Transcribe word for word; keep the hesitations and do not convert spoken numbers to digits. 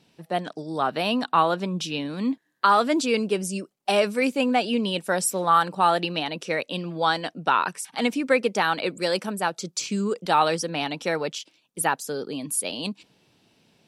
I've been loving Olive and June. Olive and June gives you everything that you need for a salon-quality manicure in one box. And if you break it down, it really comes out to two dollars a manicure, which is absolutely insane.